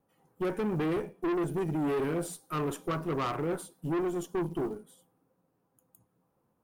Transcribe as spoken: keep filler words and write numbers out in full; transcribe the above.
Hi ha també unes vidrieres en les quatre barres i unes escultures.